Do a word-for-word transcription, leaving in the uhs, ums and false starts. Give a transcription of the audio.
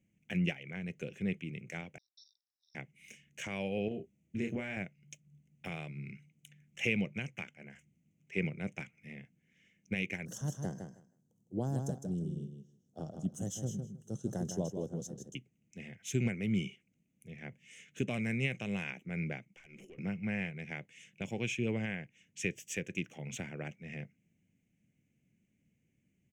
อันใหญ่มากเนี่ยเกิดขึ้นในปีหนึ่งเก้าแปดครับเขาเรียกว่าเทหมดหน้าตักนะเทหมดหน้าตักเนี่ยในการคาดการณ์ว่าจะมี depression ก็คือการชะลอตัวทางเศรษฐกิจนะฮะซึ่งมันไม่มีนะครับคือตอนนั้นเนี่ยตลาดมันแบบผันผวนมากๆนะครับแล้วเขาก็เชื่อว่าเศรษฐกิจของสหรัฐนะฮะ